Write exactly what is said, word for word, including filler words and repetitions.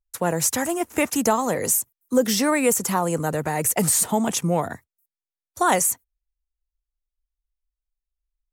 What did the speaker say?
sweater starting at fifty dollars, luxurious Italian leather bags, and so much more. Plus,